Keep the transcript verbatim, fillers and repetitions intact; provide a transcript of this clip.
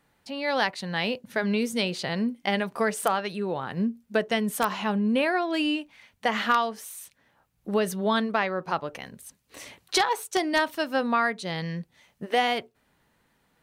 your election night from News Nation and, of course, saw that you won, but then saw how narrowly the House was won by Republicans. Just enough of a margin that